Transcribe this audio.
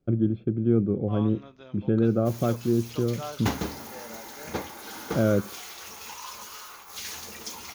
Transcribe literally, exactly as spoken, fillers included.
gelişebiliyordu. O hani Anladım. bir O şeyleri daha kısmı çok farklı çok yaşıyor. daha Hı. kısıtlı herhalde. Evet.